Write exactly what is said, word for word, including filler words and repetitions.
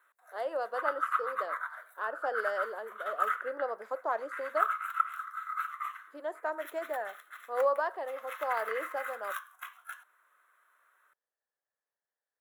أيوه بدل السودا، عارفة ال ال ال الآيس كريم لمّا بيحطّوا عليه صودا؟ في ناس تعمل كده، هو بقى كانوا يحطّوا عليه seven up.